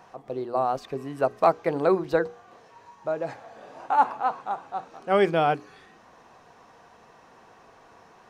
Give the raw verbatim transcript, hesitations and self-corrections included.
But he lost because he's a fucking loser. But uh, no, he's not.